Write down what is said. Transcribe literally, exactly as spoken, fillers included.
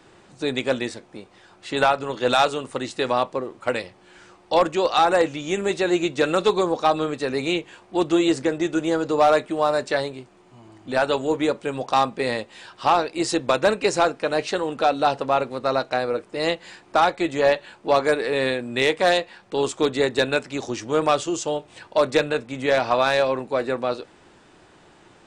से निकल नहीं सकती। शिदादुन गिलाजुन फरिश्ते वहाँ पर खड़े हैं। और जो आला इल्लियीन में चलेगी, जन्नतों के मुकाम में चलेगी, वो दो इस गंदी दुनिया में दोबारा क्यों आना चाहेंगे? लिहाजा वो भी अपने मुकाम पे हैं। हाँ, इस बदन के साथ कनेक्शन उनका अल्लाह तबारक व तआला कायम रखते हैं, ताकि जो है वो अगर नेक है तो उसको जो है जन्नत की खुशबुएँ महसूस हों और जन्नत की जो है हवाएँ और उनको अजर